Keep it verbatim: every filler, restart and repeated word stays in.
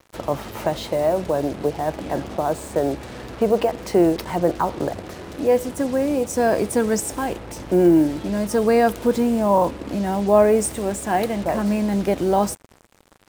of fresh air when we have M plus, and people get to have an outlet. Yes, it's a way. It's a it's a respite. Mm. You know, it's a way of putting your you know worries to a side and right. come in and get lost